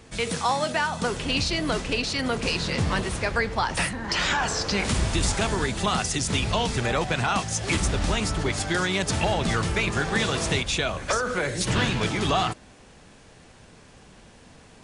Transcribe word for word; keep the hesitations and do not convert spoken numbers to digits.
It's all about location, location, location on Discovery Plus. Fantastic! Discovery Plus is the ultimate open house. It's the place to experience all your favorite real estate shows. Perfect. Stream what you love.